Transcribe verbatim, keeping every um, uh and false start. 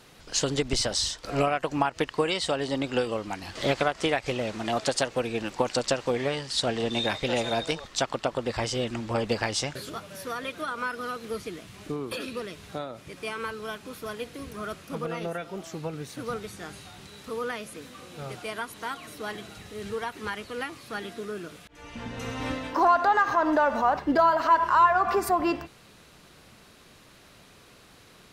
সঞ্জীৱ বিশ্বাস ল'ৰাটোক মাৰপিট কৰি ছোৱালীজনীক লৈ গ'ল মানে এক ৰাতি ৰাখিলে মানে অত্যাচাৰ কৰি অত্যাচাৰ কৰিলে ছোৱালীজনীক ৰাখিলে এক ৰাতি চাকু টাকু দেখাইছে ভয় দেখাইছে ছোৱালীটো আমাৰ ঘৰত গৈছিলে বলে তেতিয়া আমাৰ ল'ৰাটো ছোৱালীটো ঘৰত থবলৈ ল'ৰা কোন সুবল বিশ্বাস সুবল বিশ্বাস থবলৈ আহিছে তেতিয়া ৰাস্তাত ছোৱালী ল'ৰাক মাৰি পেলাই ছোৱালীটো লৈ গ'ল ঘটনা সন্দৰ্ভত দলহাট আৰক্ষী চকীত